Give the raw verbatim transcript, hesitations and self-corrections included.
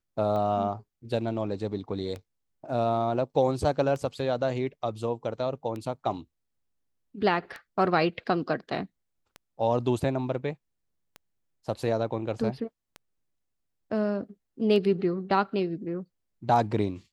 General knowledge है बिल्कुल ये। अ, मतलब कौन सा कलर सबसे ज्यादा हीट अब्जॉर्व करता है और कौन सा कम? ब्लैक और वाइट कम करता है। और दूसरे नंबर पे सबसे ज्यादा कौन करता है? दूसरे navy blue, dark navy blue. Dark green.